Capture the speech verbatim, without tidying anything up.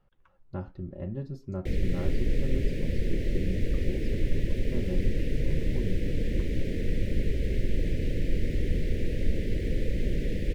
Nach dem Ende des Nationalsozialismus beginnen große Flucht der Menschen und Hunde.